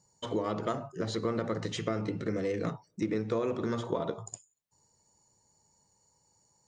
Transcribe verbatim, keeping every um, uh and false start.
La squadra, la seconda partecipante in Prima Lega, diventò la prima squadra.